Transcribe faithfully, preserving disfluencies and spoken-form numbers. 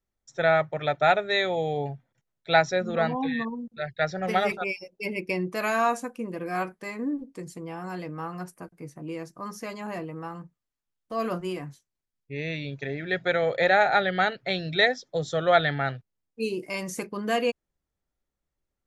extra por la tarde o clases durante No, no. las clases normales? O Desde sea, que, desde que entras a kindergarten te enseñaban alemán hasta que salías. Once años de alemán, todos los días. qué increíble, pero ¿era alemán e inglés o solo alemán? Y en secundaria